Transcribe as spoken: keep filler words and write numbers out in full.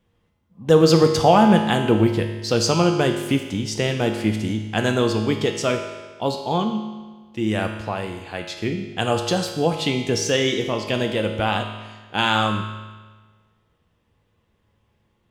There was a retirement and a wicket. So someone had made fifty, Stan made fifty, and then there was a wicket. So I was on the uh, Play H Q, and I was just watching to see if I was going to get a bat. Um,